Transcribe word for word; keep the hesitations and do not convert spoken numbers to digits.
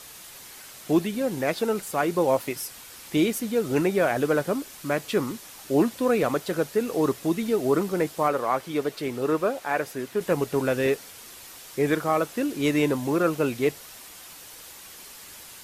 புதிய நேஷனல் சைபர் ஆபீஸ், தேசிய இணைய அலுவலகம் மற்றும் உள்துறை அமைச்சகத்தில் ஒரு புதிய ஒருங்கிணைப்பாளர் ஆகியவற்றை நிறுவ அரசு திட்டமிட்டுள்ளது. எதிர்காலத்தில் ஏதேனும் மீறல்கள் ஏற்ப